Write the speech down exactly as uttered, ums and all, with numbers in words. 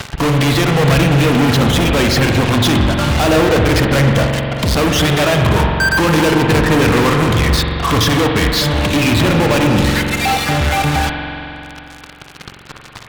con Guillermo Marín y Wilson Silva y Sergio Fonseca, a la hora trece treinta, Sauce y Naranjo, con el arbitraje de Robert Núñez, José López y Guillermo Marín.